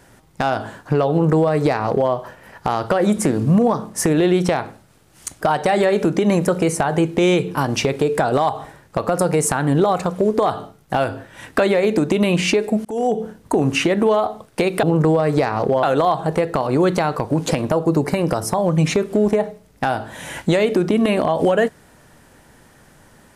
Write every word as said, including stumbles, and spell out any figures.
à, lông đua giả và à, có ý chữ mua xử lý lý chả có cha giờ ý tụi tin hình cho cái xã thì tê ăn chia cái cả lo có có cho cái xã nữa lo cho cú tuổi ờ có giờ ý tụi tin hình chia cú cú cùng chia đua cái công đua giả và ở lo hay thế có yếu cha có cú chèn tao cú tụi khen có sau nên chia cú thế ờ giờ ý tụi tin hình ở ở đấy